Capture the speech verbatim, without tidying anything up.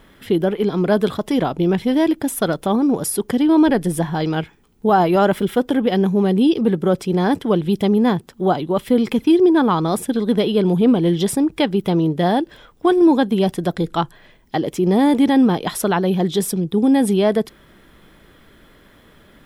في درء الأمراض الخطيرة بما في ذلك السرطان والسكري ومرض الزهايمر. ويعرف الفطر بأنه مليء بالبروتينات والفيتامينات، ويوفر الكثير من العناصر الغذائية المهمة للجسم كفيتامين د والمغذيات الدقيقة التي نادرا ما يحصل عليها الجسم دون زيادة